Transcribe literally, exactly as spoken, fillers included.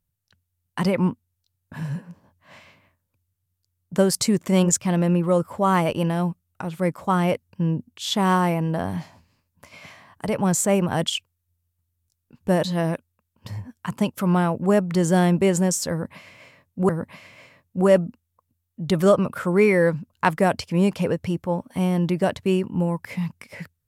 I didn't... Those two things kind of made me really quiet, you know? I was very quiet and shy, and uh, I didn't want to say much. But uh, I think for my web design business or web development career, I've got to communicate with people, and you got to be more c- c-